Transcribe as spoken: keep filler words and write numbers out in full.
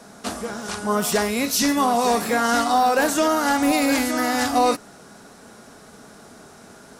ما شهید چیم آخر آرزو همینه.